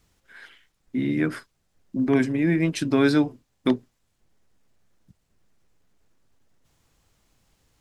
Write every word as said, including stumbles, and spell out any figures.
E eu, em dois mil e vinte e dois eu, eu